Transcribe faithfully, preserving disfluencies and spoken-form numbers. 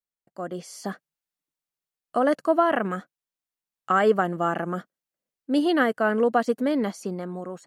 Kodissa. Oletko varma? Aivan varma. Mihin aikaan lupasit mennä sinne, Murus?